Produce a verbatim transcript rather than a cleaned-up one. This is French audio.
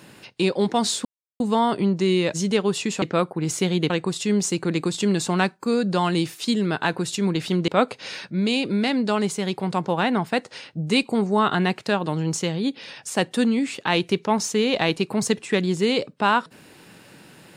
Et on pense souvent, une des idées reçues sur l'époque ou les séries des les costumes, c'est que les costumes ne sont là que dans les films à costumes ou les films d'époque, mais même dans les séries contemporaines, en fait, dès qu'on voit un acteur dans une série, sa tenue a été pensée, a été conceptualisée par